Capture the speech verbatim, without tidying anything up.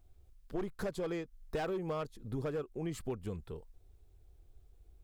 পরীক্ষা চলে তেরোই মার্চ দু হাজার উনিশ পর্যন্ত।